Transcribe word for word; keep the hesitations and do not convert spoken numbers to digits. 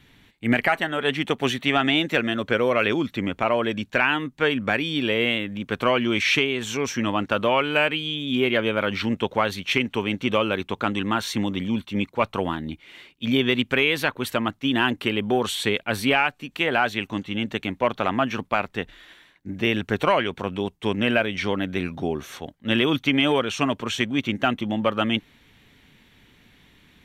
I mercati hanno reagito positivamente, almeno per ora, alle ultime parole di Trump. Il barile di petrolio è sceso sui novanta dollari, ieri aveva raggiunto quasi centoventi dollari, toccando il massimo degli ultimi quattro anni. In lieve ripresa questa mattina anche le borse asiatiche. L'Asia è il continente che importa la maggior parte del petrolio prodotto nella regione del Golfo. Nelle ultime ore sono proseguiti intanto i bombardamenti